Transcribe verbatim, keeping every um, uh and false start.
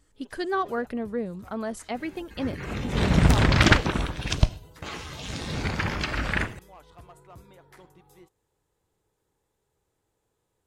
He could not work in a room unless everything in it was in its proper place.